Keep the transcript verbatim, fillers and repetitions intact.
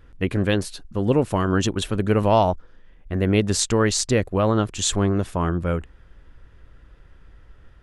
They convinced the little farmers it was for the good of all, and they made the story stick well enough to swing the farm vote.